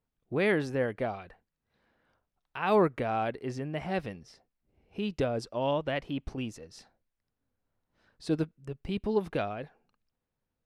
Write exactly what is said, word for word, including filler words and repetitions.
Where is their God? Our God is in the heavens. He does all that he pleases. So the, the people of God